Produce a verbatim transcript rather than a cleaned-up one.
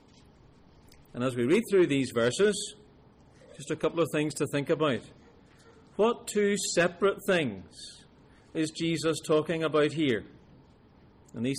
And as we read through these verses, just a couple of things to think about. What two separate things is Jesus talking about here? And these